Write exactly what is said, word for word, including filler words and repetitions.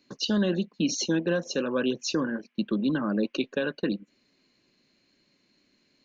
Informazioni ricchissime grazie alla variazione altitudinale che caratterizza